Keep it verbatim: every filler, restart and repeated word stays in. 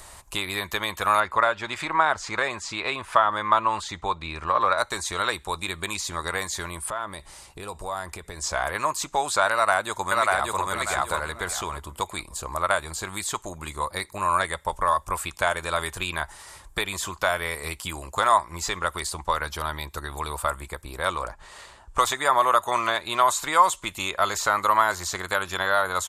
che evidentemente non ha il coraggio di firmarsi. Renzi è infame ma non si può dirlo. Allora attenzione, lei può dire benissimo che Renzi è un infame e lo può anche pensare, non si può usare la radio come la radio come legata alle persone, tutto qui. Insomma, la radio è un servizio pubblico e uno non è che può approfittare della vetrina per insultare eh, chiunque, no? Mi sembra questo un po' il ragionamento che volevo farvi capire. Allora, proseguiamo allora con i nostri ospiti. Alessandro Masi, segretario generale della